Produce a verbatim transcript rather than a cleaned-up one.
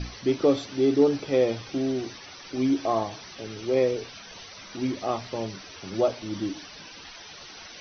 because they don't care who we are and where we are from and what we did.